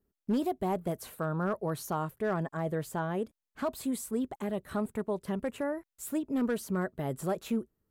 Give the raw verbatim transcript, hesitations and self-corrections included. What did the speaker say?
Need a bed that's firmer or softer on either side? Helps you sleep at a comfortable temperature? Sleep Number smart beds let you